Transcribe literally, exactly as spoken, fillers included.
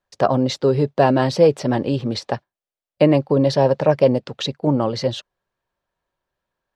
Sitä onnistui hyppäämään seitsemän ihmistä, ennen kuin ne saivat rakennetuksi kunnollisen